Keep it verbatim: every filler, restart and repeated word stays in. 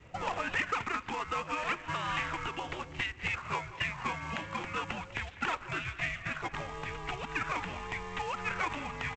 Тихо призвана виросла, тихо на болоті, тихо, тихо, вовком на вудів, страх на людей, тихо будів, тут тихо будів, тут тихо будів.